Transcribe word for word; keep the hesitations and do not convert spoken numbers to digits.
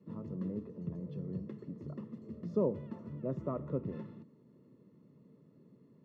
how to make a Nigerian pizza. So let's start cooking.